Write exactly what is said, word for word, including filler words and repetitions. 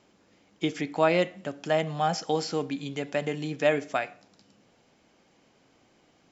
If required, the plan must also be independently verified.